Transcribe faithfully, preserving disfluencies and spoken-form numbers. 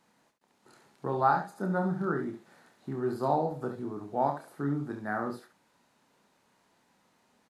Relaxed and unhurried, he resolved that he would walk through the narrow street.